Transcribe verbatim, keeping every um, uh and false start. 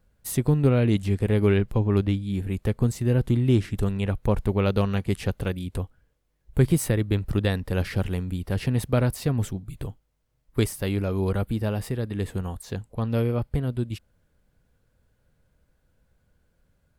Secondo la legge che regola il popolo degli Ifrit è considerato illecito ogni rapporto con la donna che ci ha tradito. Poiché sarebbe imprudente lasciarla in vita, ce ne sbarazziamo subito. Questa io l'avevo rapita la sera delle sue nozze, quando aveva appena dodici anni.